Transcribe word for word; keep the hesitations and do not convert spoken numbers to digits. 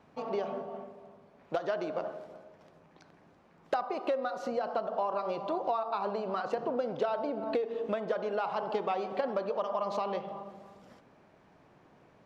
dia. Tak jadi, Pak. Tapi kemaksiatan orang itu, orang ahli maksiat itu menjadi menjadi lahan kebaikan bagi orang-orang saleh.